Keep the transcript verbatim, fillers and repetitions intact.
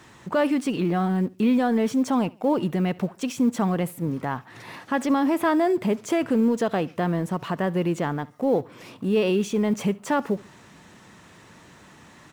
육아휴직 일 년, 일 년을 신청했고 이듬해 복직 신청을 했습니다. 하지만 회사는 대체 근무자가 있다면서 받아들이지 않았고 이에 A씨는 재차 복